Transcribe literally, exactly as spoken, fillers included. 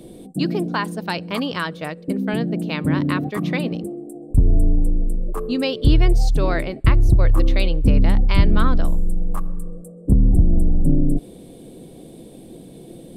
You can classify any object in front of the camera after training. You may even store and export the training data and model.